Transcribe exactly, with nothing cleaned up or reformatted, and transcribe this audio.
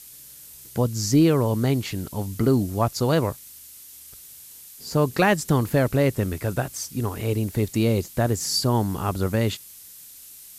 but zero mention of blue whatsoever. So Gladstone, fair play to him, because that's, you know, eighteen fifty-eight. That is some observation.